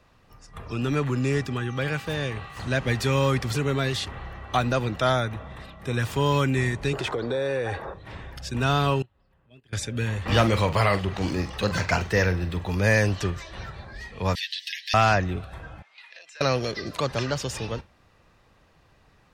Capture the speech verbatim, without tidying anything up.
O nome é bonito, mas o bairro é feio. Lá é para dezoito, você não vai mais andar à vontade. Telefone, tem que esconder, senão vão te receber. Já me roubaram toda a carteira de documento, o aviso de trabalho. Não, conta, me dá só cinquenta.